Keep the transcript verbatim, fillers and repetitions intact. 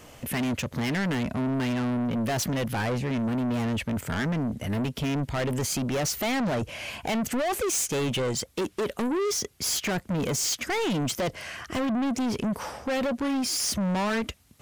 financial planner, and I owned my own investment advisory and money management firm, and then I became part of the C B S family. And through all these stages, it, it always struck me as strange that I would meet these incredibly smart